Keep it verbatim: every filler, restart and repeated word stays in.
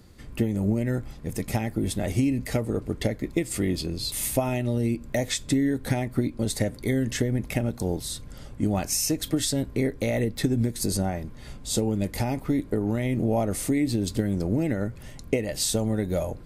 During the winter, if the concrete is not heated, covered, or protected, it freezes. Finally, exterior concrete must have air entrainment chemicals. You want six percent air added to the mix design, so when the concrete or rain water freezes during the winter, it has somewhere to go.